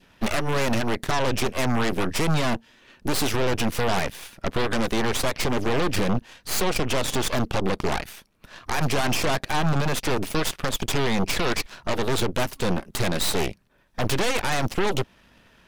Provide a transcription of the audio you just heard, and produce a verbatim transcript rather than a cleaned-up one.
Emory and Henry College in Emory, Virginia. This is Religion for Life, a program at the intersection of religion, social justice, and public life. I'm John Shuck. I'm the minister of the First Presbyterian Church of Elizabethton, Tennessee. And today I am thrilled to